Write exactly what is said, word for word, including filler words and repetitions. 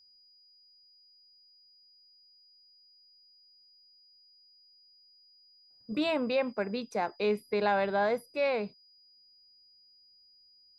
Bien, bien, por dicha. Este, la verdad es que